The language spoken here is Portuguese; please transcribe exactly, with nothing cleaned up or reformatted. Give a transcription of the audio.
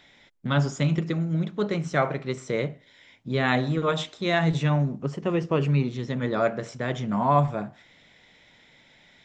Mas o centro tem um muito potencial para crescer. E aí eu acho que a região, você talvez pode me dizer melhor, da Cidade Nova.